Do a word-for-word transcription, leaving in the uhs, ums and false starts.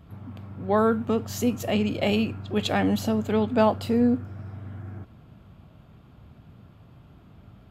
Word Book six eighty-eight, which I'm so thrilled about too.